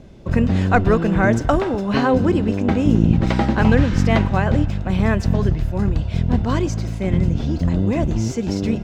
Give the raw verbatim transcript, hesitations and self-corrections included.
Our broken hearts, oh, how witty we can be. I'm learning to stand quietly, my hands folded before me. My body's too thin, and in the heat I wear these city streets.